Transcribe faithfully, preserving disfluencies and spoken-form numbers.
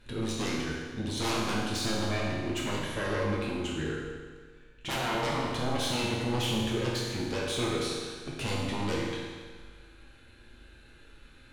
to a stranger and desired them to send a man which might follow in the king's rear. Jehoiakim to receive the commission to execute that service, but came too late.